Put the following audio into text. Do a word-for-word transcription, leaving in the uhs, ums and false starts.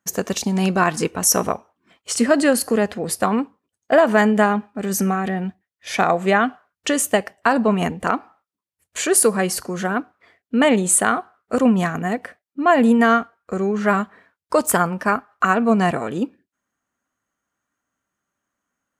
ostatecznie najbardziej pasował. Jeśli chodzi o skórę tłustą, lawenda, rozmaryn, szałwia, czystek albo mięta. Przy suchej skórze melisa, rumianek, malina, róża, kocanka albo neroli.